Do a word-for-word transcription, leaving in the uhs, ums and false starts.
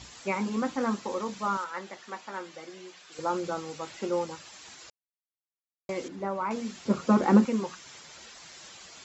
يعني مثلا في أوروبا عندك مثلا باريس ولندن وبرشلونة. لو عايز تختار أماكن مختلفة